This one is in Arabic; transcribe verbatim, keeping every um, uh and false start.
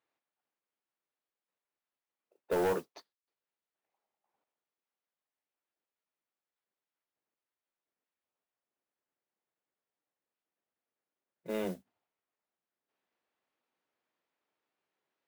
اتطورت. امم